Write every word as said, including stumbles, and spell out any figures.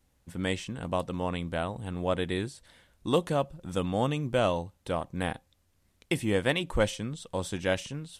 information about the Morning Bell and what it is, look up the morning bell dot net. If you have any questions or suggestions